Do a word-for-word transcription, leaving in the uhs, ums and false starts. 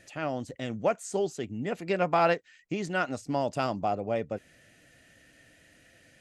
towns. And what's so significant about it, he's not in a small town, by the way, but